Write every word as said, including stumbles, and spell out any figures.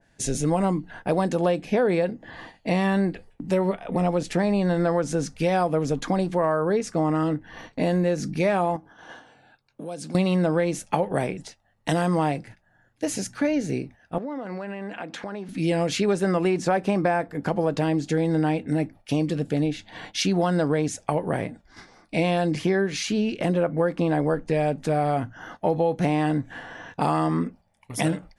And when I'm, I went to Lake Harriet, and there, when I was training, and there was this gal, there was a twenty-four hour race going on, and this gal was winning the race outright. And I'm like, this is crazy. A woman winning a twenty, you know, she was in the lead. So I came back a couple of times during the night, and I came to the finish. She won the race outright. And here she ended up working. I worked at uh, Obopan. Um, What's and that?